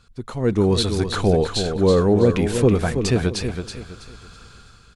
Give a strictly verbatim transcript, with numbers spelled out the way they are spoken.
The corridors of the court were already full of activity.